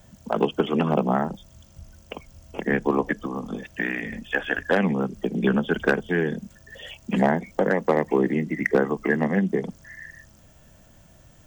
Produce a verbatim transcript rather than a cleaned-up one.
a dos personas armadas, que por lo que tú, este, se acercaron, tendrían a acercarse más para, para poder identificarlo plenamente, ¿no?